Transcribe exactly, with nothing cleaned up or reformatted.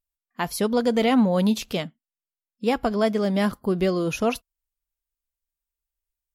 А все благодаря Монечке. Я погладила мягкую белую шерсть